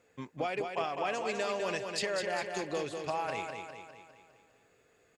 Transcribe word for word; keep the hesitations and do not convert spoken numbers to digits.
Why, do, uh, why don't we know when a pterodactyl goes potty?